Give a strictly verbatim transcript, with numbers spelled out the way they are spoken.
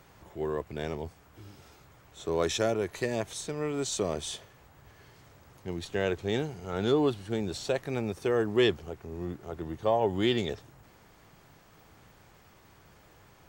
quarter up an animal. So I shot a calf similar to this size. And we started cleaning. And I knew it was between the second and the third rib. I can, I could recall reading it.